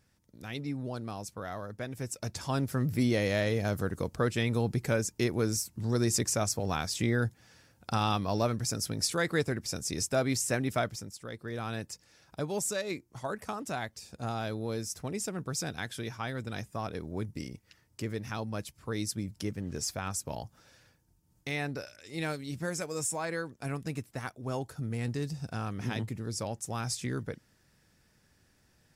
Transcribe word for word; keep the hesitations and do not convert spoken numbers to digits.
ninety-one miles per hour. It benefits a ton from V A A, uh, vertical approach angle, because it was really successful last year. Um, eleven percent swing strike rate, thirty percent C S W, seventy-five percent strike rate on it. I will say hard contact uh, was twenty-seven percent, actually higher than I thought it would be, given how much praise we've given this fastball. And, uh, you know, he pairs that with a slider. I don't think it's that well commanded. Um, had mm-hmm. good results last year, but